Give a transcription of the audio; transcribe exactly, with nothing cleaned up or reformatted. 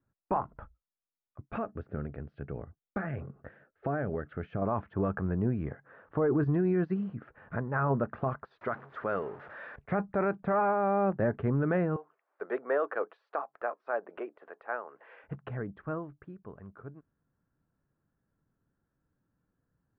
Bop! A pot was thrown against a door. Bang! Fireworks were shot off to welcome the new year, for it was New Year's Eve, and now the clock struck twelve. Tra-ta-ra-ta! There came the mail. The big mail coach stopped outside the gate to the town. It carried twelve people and couldn't...